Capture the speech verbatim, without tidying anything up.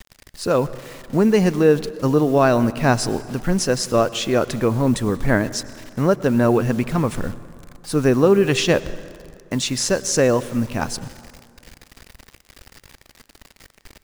So, when they had lived a little while in the castle, the princess thought she ought to go home to her parents and let them know what had become of her. So they loaded a ship, and she set sail from the castle.